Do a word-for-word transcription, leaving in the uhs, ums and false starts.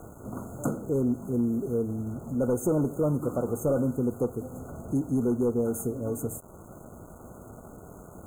el, el, el, la versión electrónica para que solamente le toque y, y lo lleve a ese, a ese